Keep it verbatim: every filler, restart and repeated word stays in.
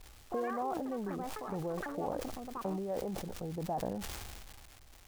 We are not in the least the worse for it, and we are infinitely the better.